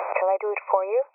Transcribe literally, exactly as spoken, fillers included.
Shall I do it for you?